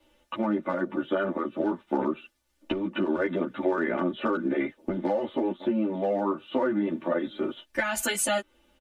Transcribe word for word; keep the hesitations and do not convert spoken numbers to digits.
twenty-five percent of its workforce due to regulatory uncertainty. We've also seen lower soybean prices. Grassley said